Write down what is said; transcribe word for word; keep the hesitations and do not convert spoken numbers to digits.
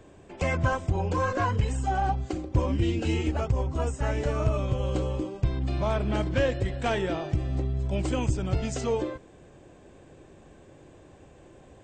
Keba fungola miso, komingi bakokosa yo. Barnabé Kikaya, confiance na biso.